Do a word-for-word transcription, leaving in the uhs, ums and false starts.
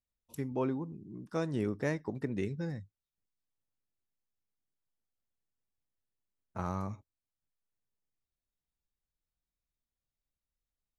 Phim Bollywood có nhiều cái cũng kinh điển thế này. Ờ.